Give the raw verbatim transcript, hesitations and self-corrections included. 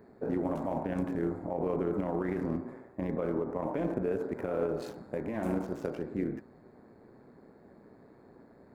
you want to bump into, although there's no reason anybody would bump into this because, again, this is such a huge